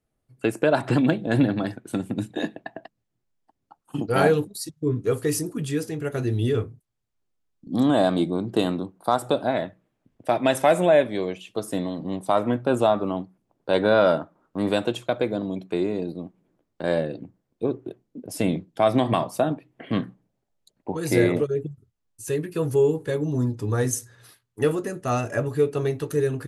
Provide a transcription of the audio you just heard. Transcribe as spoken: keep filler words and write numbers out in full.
Você esperar até amanhã, né? Mas. Ah, eu não consigo. Eu fiquei cinco dias sem ir pra academia. Não é, amigo, eu entendo. Faz, pe- é. Fa- Mas faz leve hoje, tipo assim, não, não faz muito pesado, não. Pega. Não inventa de ficar pegando muito peso. É. Eu, assim, faz normal, sabe? Hum. Pois é, o Porque. problema é que sempre que eu vou, eu pego muito, mas eu vou tentar. É porque eu também tô querendo